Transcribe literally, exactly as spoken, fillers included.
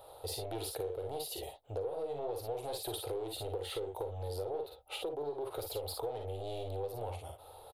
Симбирское поместье давало ему возможность устроить небольшой конный завод, что было бы в Костромском имении невозможно.